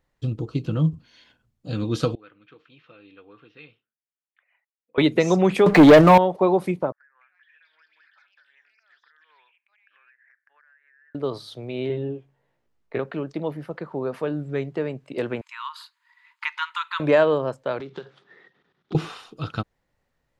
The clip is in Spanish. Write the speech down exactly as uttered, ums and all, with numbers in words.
Un poquito, ¿no? A mí me gusta jugar mucho FIFA y la U F C. Oye, tengo mucho que ya no juego FIFA. El dos mil, creo que el último FIFA que jugué fue el veinte veinte, el veintidós. ¿Qué tanto ha cambiado hasta ahorita? Uf, acá.